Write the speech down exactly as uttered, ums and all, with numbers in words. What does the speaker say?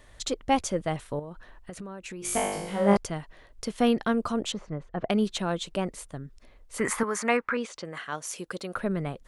It better, therefore, as Marjorie said in her letter, to feign unconsciousness of any charge against them, since there was no priest in the house who could incriminate them.